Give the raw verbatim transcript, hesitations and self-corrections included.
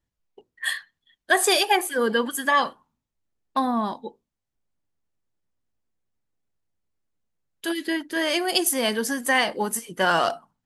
而且一开始我都不知道，哦，我对对对，因为一直也都是在我自己的